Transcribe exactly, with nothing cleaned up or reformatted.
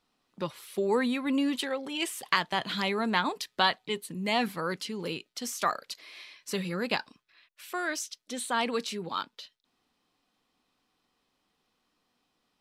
before you renewed your lease at that higher amount, but it's never too late to start. So here we go. First, decide what you want.